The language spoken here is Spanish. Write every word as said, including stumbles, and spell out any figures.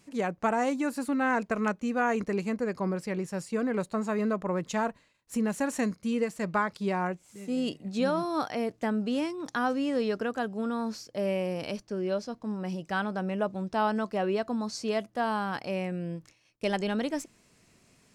Ya, para ellos es una alternativa inteligente de comercialización y lo están sabiendo aprovechar sin hacer sentir ese backyard. Sí, yo eh, también ha habido, yo creo que algunos eh, estudiosos como mexicanos también lo apuntaban, ¿no? Que había como cierta, eh, que en Latinoamérica